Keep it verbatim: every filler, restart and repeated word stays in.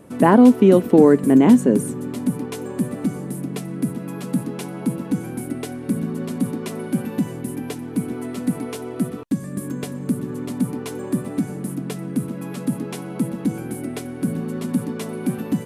Battlefield Ford Manassas.